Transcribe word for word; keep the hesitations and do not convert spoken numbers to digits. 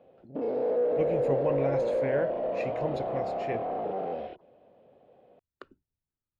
Looking for one last fare, she comes across Chip.